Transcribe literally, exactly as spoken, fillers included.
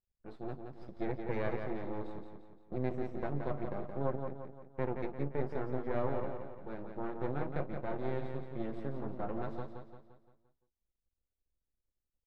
personas, si quieres crear ese negocio y necesitas un capital fuerte, pero ¿qué estoy pensando yo ahora? Bueno, con el tema del capital y eso, pienso en montar una sociedad.